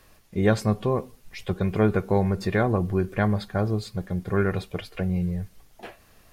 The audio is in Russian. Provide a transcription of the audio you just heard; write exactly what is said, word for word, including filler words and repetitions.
И ясно то, что контроль такого материала будет прямо сказываться на контроле распространения.